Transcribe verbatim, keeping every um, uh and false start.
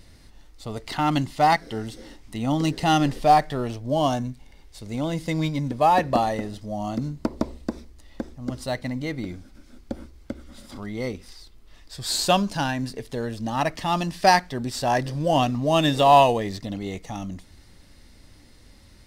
So the common factors, the only common factor is one. So the only thing we can divide by is one. And what's that going to give you? three eighths. So sometimes if there is not a common factor besides one, one is always going to be a common factor.